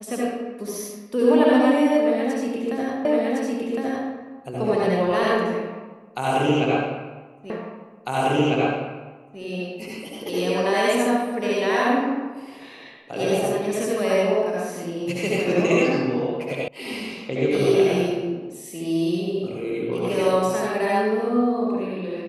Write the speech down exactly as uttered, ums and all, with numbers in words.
O sea, pues, tuvimos la mala idea de poner la chiquitita de poner la chiquitita Al como en el volante. Arriba. Sí. Arriba. Sí, y en una de esas frenaron y Vale. esa niña se fue de boca, sí, se fue de De boca. boca. Cayó por la cara. Y sí, y Horrible. quedó sangrando horrible.